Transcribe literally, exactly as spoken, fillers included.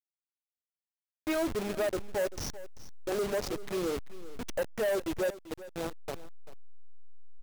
still deliver the thoughts, anonymous opinion, which upheld the death of the